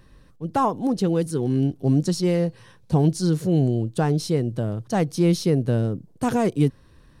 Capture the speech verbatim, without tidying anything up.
到目前为止，我们我们这些同志父母专线的在接线的，大概也